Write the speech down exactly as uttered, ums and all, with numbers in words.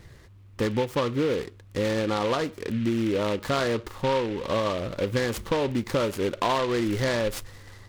they both are good. And I like the uh, Kaya Pro uh, Advanced Pro because it already has